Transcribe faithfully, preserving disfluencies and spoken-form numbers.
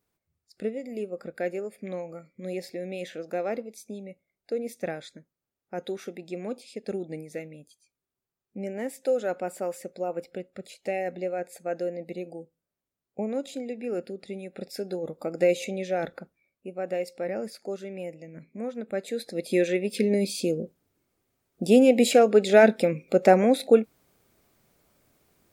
Справедливо, крокодилов много, но если умеешь разговаривать с ними, то не страшно, а тушу бегемотихи трудно не заметить. Минес тоже опасался плавать, предпочитая обливаться водой на берегу. Он очень любил эту утреннюю процедуру, когда еще не жарко, и вода испарялась с кожи медленно, можно почувствовать ее живительную силу. День обещал быть жарким, потому скуль...